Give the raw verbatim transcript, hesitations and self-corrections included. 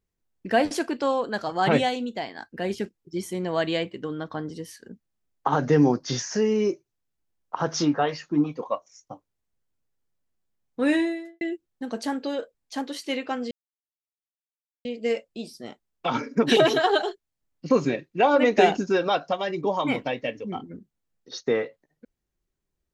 外食となんか割合みたいな、はい、外食自炊の割合ってどんな感じです？あ、でも自炊はち、外食にとかさ。えー、なんかちゃんと、ちゃんとしてる感じでいいですね。あそうですね。ラーメンと言いつつ、まあたまにご飯も炊いたりとかして、